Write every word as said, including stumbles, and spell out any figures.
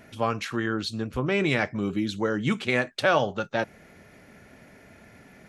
Von Trier's Nymphomaniac movies, where you can't tell that that